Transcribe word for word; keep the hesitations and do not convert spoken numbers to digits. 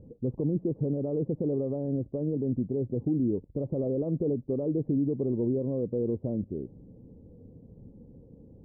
Los comicios generales se celebrarán en España el veintitrés de julio, tras el adelanto electoral decidido por el gobierno de Pedro Sánchez.